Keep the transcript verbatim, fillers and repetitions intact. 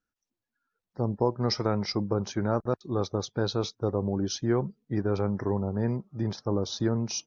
Tampoc no seran subvencionades les despeses de demolició i desenrunament d'instal·lacions